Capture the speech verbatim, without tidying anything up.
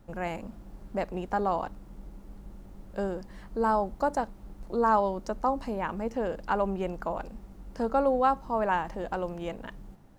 แรงแบบนี้ตลอดเออเราก็จะเราจะต้องพยายามให้เธออารมณ์เย็นก่อนเธอก็รู้ว่าพอเวลาเธออารมณ์เย็นอะ